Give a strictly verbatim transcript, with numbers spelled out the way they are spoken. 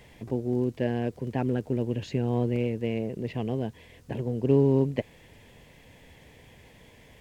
He pogut eh, comptar amb la col·laboració d'això, no? d'algun grup, de...